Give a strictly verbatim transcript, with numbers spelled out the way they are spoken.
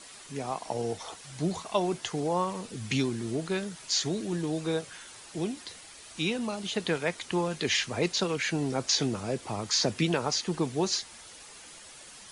Ja, auch Buchautor, Biologe, Zoologe und ehemaliger Direktor des Schweizerischen Nationalparks. Sabine, hast du gewusst?